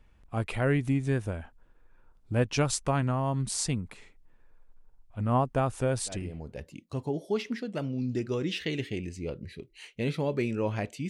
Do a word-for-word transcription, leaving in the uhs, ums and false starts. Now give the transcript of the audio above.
I carry thee thither. Let just thine arm sink. And art thou thirsty. مدتی کاکائو خوش میشد و موندگاریش خیلی خیلی زیاد میشد. یعنی شما به این راحتی